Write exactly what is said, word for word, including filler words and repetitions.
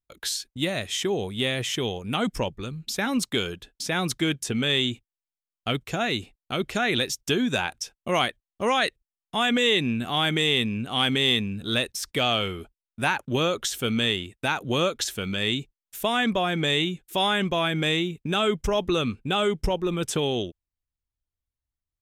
works. Yeah, sure, yeah, sure. No problem. Sounds good. Sounds good to me. Okay, okay, let's do that. All right, all right. I'm in, I'm in, I'm in. Let's go. That works for me. That works for me. Fine by me, fine by me. No problem, no problem at all.